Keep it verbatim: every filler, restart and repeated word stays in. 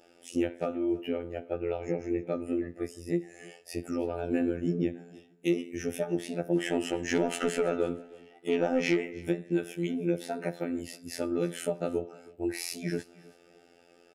S'il n'y a pas de hauteur, il n'y a pas de largeur, je n'ai pas besoin de le préciser, c'est toujours dans la même ligne. Et je ferme aussi la fonction somme, je vois ce que cela donne. Et là, j'ai vingt-neuf mille neuf cent quatre-vingt-dix. Il semblerait que ce soit pas bon. Donc si je